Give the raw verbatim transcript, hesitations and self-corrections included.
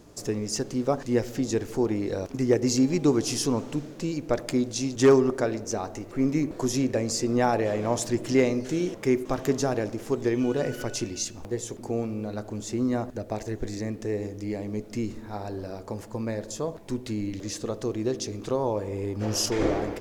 Questa iniziativa di affiggere fuori eh, degli adesivi dove ci sono tutti i parcheggi geolocalizzati, quindi così da insegnare ai nostri clienti che parcheggiare al di fuori delle mura è facilissimo. Adesso con la consegna da parte del presidente di A M T al Confcommercio, tutti i ristoratori del centro e non solo, anche